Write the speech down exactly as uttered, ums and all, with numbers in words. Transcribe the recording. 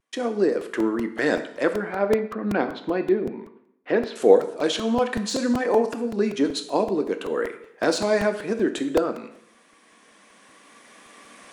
shall live to repent ever having pronounced my doom. Henceforth I shall not consider my oath of allegiance obligatory, as I have hitherto done.